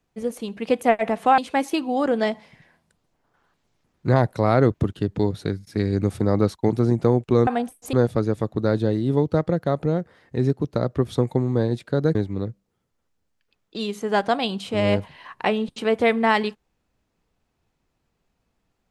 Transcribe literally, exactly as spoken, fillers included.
assim, porque de certa forma a gente é mais seguro, né? Ah, claro, porque, pô, cê, cê- no final das contas, então o plano Realmente, sim. é fazer a faculdade aí e voltar pra cá pra executar a profissão como médica daqui mesmo, né? Isso, exatamente. É, É, a gente vai terminar ali